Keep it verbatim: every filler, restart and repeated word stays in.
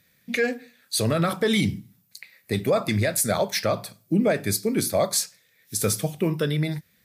sondern nach Berlin. Denn dort im Herzen der Hauptstadt, unweit des Bundestags, ist das Tochterunternehmen